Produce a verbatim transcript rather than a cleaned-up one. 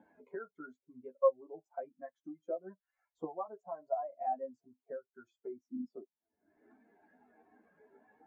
characters can get a little tight next to each other. So a lot of times I add in some character spacing. So